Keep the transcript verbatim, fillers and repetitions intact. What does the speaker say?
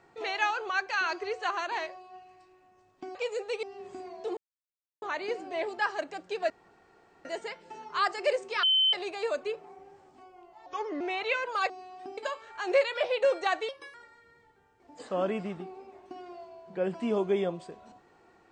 मेरा और माँ का आखिरी सहारा है कि जिंदगी तुम्हारी इस बेहुदा हरकत की वजह से आज अगर इसकी आंखें चली गई होती तो मेरी और माँ की तो अंधेरे में ही डूब जाती। सॉरी दीदी, गलती हो गई हमसे।